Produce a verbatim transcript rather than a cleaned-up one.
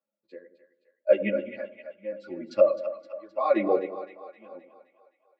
Uh, you know, you have, you have mentally tough. Your body will, you know,